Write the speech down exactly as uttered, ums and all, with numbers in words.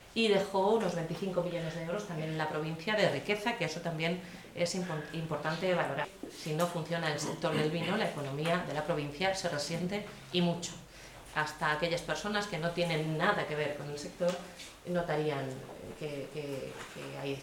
Y dejó unos veinticinco millones de euros también en la provincia de riqueza, que eso también es importante valorar. Si no funciona el sector del vino, la economía de la provincia se resiente y mucho. Hasta aquellas personas que no tienen nada que ver con el sector notarían que, que, que hay